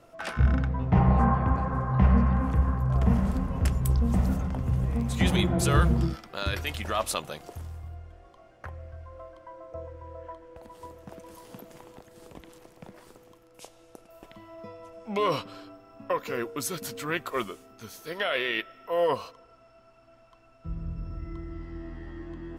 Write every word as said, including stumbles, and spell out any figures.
Excuse me, sir. Uh, I think you dropped something. Ugh. Okay, was that the drink or the, the thing I ate? Oh.